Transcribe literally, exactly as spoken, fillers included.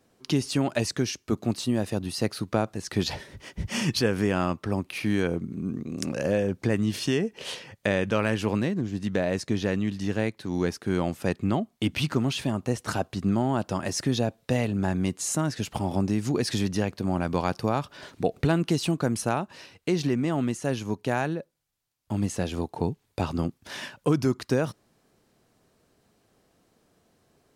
Question, est-ce que je peux continuer à faire du sexe ou pas, parce que j'avais un plan cul euh, euh, planifié euh, dans la journée, donc je me dis bah, est-ce que j'annule direct ou est-ce que en fait non. Et puis comment je fais un test rapidement, attends, est-ce que j'appelle ma médecin, est-ce que je prends rendez-vous, est-ce que je vais directement au laboratoire, bon, plein de questions comme ça, et je les mets en message vocal, en messages vocaux, pardon, au docteur.